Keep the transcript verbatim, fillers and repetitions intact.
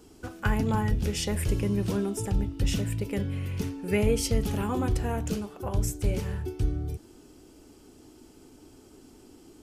einmal beschäftigen. Wir wollen uns damit beschäftigen, welche Traumata du noch aus der